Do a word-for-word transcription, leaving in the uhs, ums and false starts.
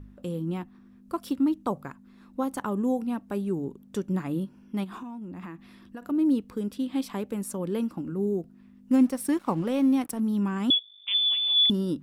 เองเนี่ยก็คิดไม่ตกอะว่าจะเอาลูกเนี่ยไปอยู่จุดไหนในห้องนะคะแล้วก็ไม่มีพื้นที่ให้ใช้เป็นโซนเล่นของลูกเงินจะซื้อของเล่นเนี่ยจะมีไหมมี